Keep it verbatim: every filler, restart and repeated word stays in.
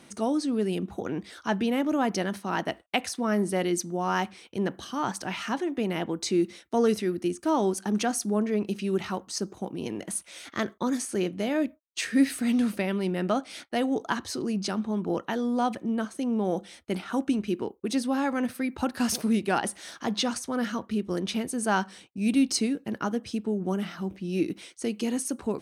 Goals are really important. I've been able to identify that X, Y, and Z is why in the past I haven't been able to follow through with these goals. I'm just wondering if you would help support me in this. And honestly, if they're a true friend or family member, they will absolutely jump on board. I love nothing more than helping people, which is why I run a free podcast for you guys. I just want to help people, and chances are you do too, and other people want to help you. So get a support